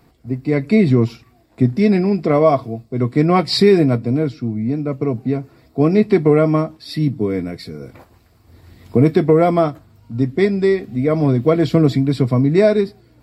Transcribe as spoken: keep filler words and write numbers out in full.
de que aquellos que tienen un trabajo, pero que no acceden a tener su vivienda propia, con este programa sí pueden acceder. Con este programa depende, digamos, de cuáles son los ingresos familiares,